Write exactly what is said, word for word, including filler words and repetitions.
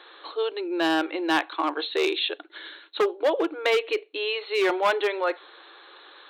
including them in that conversation. So what would make it easy? I'm wondering, like,